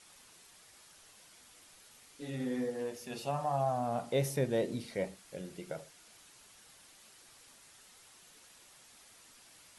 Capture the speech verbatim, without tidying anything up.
Eh, se llama S D I G, el ticker.